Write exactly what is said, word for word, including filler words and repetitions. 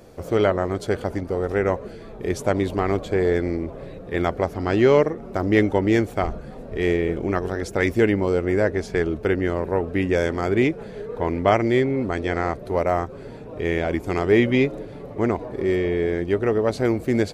Zarzuela, la noche de Jacinto Guerrero, esta misma noche en, en la Plaza Mayor. También comienza eh, una cosa que es tradición y modernidad, que es el Premio Rock Villa de Madrid, con Burning. Mañana actuará eh, Arizona Baby. Bueno, eh, yo creo que va a ser un fin de semana